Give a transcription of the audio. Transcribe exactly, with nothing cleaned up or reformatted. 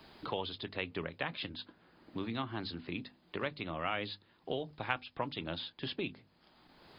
cause us to take direct actions, moving our hands and feet, directing our eyes, or perhaps prompting us to speak.